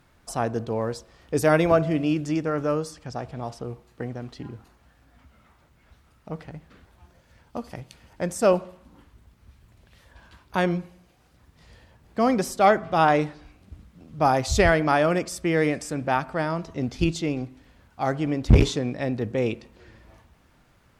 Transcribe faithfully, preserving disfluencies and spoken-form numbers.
outside the doors. Is there anyone who needs either of those? Because I can also bring them to you. Okay. Okay. And so I'm going to start by, by sharing my own experience and background in teaching argumentation and debate.